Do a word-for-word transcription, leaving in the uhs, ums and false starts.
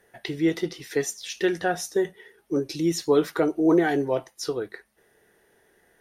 Er aktivierte die Feststelltaste und ließ Wolfgang ohne ein Wort zurück.